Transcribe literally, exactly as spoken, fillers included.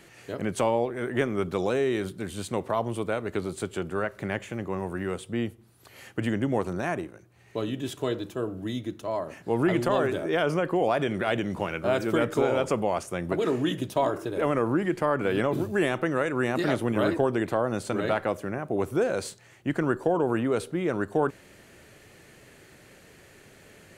Yep. And it's all, again, the delay is, there's just no problems with that because it's such a direct connection and going over U S B. But you can do more than that even. Well, you just coined the term re-guitar. Well, re-guitar, yeah, isn't that cool? I didn't, I didn't coin it. That's pretty that's, cool. A, that's a boss thing. But I'm going to re-guitar today. I'm going to re-guitar today. You know, reamping, right? Reamping yeah, is when you right. record the guitar and then send right. it back out through an amp. But with this, you can record over U S B and record